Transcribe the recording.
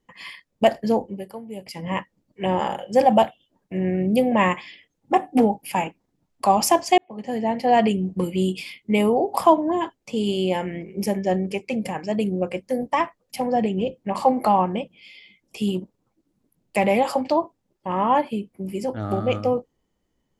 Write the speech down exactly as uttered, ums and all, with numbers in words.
bận rộn với công việc chẳng hạn, ờ, rất là bận. Ừm, nhưng mà bắt buộc phải có sắp xếp một cái thời gian cho gia đình, bởi vì nếu không á thì ừm, dần dần cái tình cảm gia đình và cái tương tác trong gia đình ấy nó không còn ấy, thì cái đấy là không tốt. Đó thì ví dụ bố mẹ Ờ, tôi